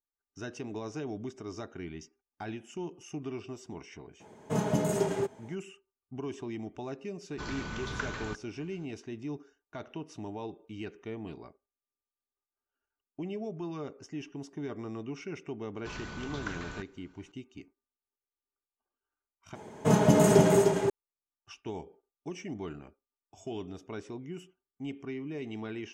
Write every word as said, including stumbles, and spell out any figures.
Затем глаза его быстро закрылись, а лицо судорожно сморщилось. Гюс бросил ему полотенце и без всякого сожаления следил, как тот смывал едкое мыло. У него было слишком скверно на душе, чтобы обращать внимание на такие пустяки. «Что, очень больно?» — холодно спросил Гюс, не проявляя ни малейшего